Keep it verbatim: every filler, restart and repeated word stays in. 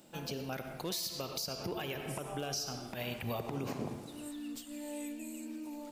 Injil Markus bab satu ayat empat belas sampai dua puluh.